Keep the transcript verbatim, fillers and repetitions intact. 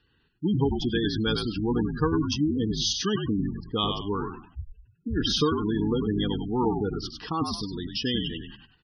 We hope today's message will encourage you and strengthen you with God's Word. We are certainly living in a world that is constantly changing,